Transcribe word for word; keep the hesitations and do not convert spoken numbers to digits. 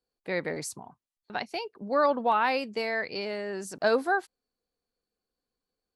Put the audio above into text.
Very, very small. I think worldwide there is over